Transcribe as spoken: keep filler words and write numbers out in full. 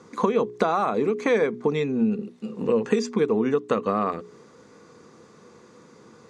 거의 없다 이렇게 본인 뭐 페이스북에다 올렸다가